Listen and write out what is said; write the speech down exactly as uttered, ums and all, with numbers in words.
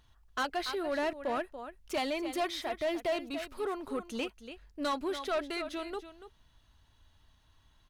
আকাশে ওড়ার পর চ্যালেঞ্জার শাটলটায় বিস্ফোরণ ঘটলে নভশ্চরদের জন্য